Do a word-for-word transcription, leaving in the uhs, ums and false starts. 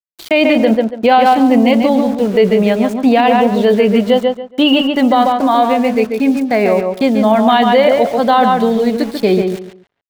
Şey dedim, ya şimdi ne doludur dedim ya, nasıl yer bulacağız edeceğiz. Bir gittim baktım A V M'de kimse yok ki, normalde o kadar doluydu ki.